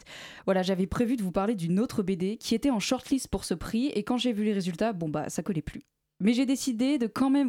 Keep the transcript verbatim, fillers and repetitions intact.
Voilà, j'avais prévu de vous parler d'une autre B D qui était en shortlist pour ce prix et quand j'ai vu les résultats, bon bah ça collait plus. Mais j'ai décidé de quand même